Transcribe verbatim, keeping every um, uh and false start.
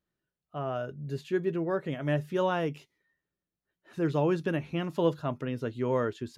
uh, distributed working. I mean, I feel like there's always been a handful of companies like yours who